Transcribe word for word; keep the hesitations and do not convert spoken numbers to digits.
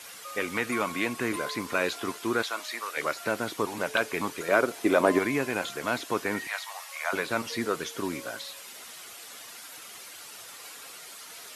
El medio ambiente y las infraestructuras han sido devastadas por un ataque nuclear, y la mayoría de las demás potencias mundiales han sido destruidas.